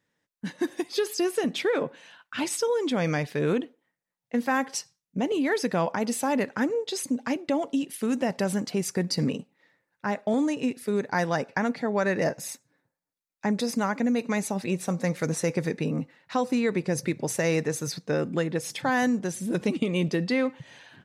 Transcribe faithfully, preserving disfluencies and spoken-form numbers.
It just isn't true. I still enjoy my food. In fact, many years ago, I decided I'm just, I don't eat food that doesn't taste good to me. I only eat food I like. I don't care what it is. I'm just not going to make myself eat something for the sake of it being healthier because people say this is the latest trend. This is the thing you need to do.